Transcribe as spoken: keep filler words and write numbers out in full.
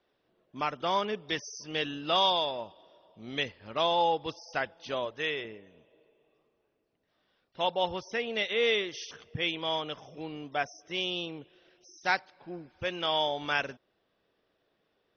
مردان بسم الله محراب و سجاده، تا با حسین عشق پیمان خون بستیم، صد کوفه نامرد